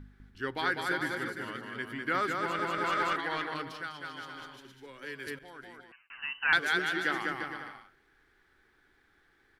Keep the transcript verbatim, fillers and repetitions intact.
Joe Biden, Joe Biden said he's going to run, and if he does run, run, run, run, run, run, challenge in his party, that's who you got.